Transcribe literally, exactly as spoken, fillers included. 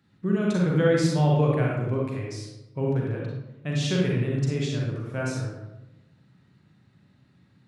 Bruno took a very small book out of the bookcase, opened it, and shook it in imitation of the professor.